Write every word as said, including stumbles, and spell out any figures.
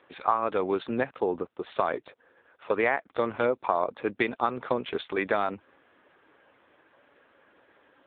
His ardour was nettled at the sight, for the act on her part had been unconsciously done.